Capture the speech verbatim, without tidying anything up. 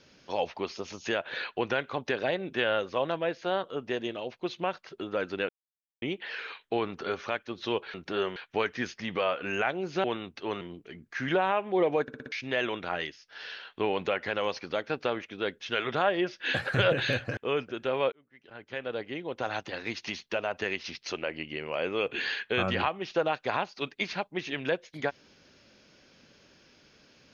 Aufguss, das ist ja. Und dann kommt der rein, der Saunameister, äh, der den Aufguss macht, äh, also der und äh, fragt uns so, und, ähm, wollt ihr es lieber langsam und, und kühler haben oder wollt ihr es schnell und heiß? So, und da keiner was gesagt hat, da habe ich gesagt, schnell und heiß. Und äh, da war irgendwie keiner dagegen und dann hat er richtig, dann hat er richtig Zunder gegeben. Also, äh, die Wahnsinn. haben mich danach gehasst und ich habe mich im letzten